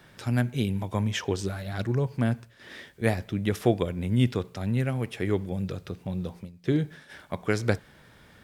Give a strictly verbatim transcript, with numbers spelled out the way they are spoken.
hanem én magam is hozzájárulok, mert ő el tudja fogadni, nyitott annyira, hogyha jobb gondolatot mondok, mint ő, akkor ezt be